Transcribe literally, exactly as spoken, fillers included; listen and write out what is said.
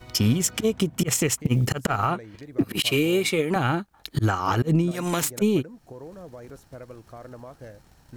चीज़्केक् इत्यस्य स्निग्धता विशेषेण लालनीयम् अस्ति।